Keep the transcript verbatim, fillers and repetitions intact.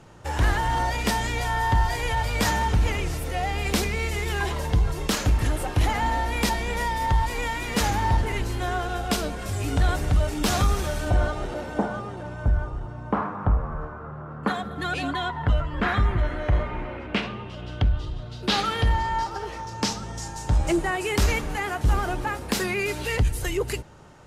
And I admit that I thought about creeping so you could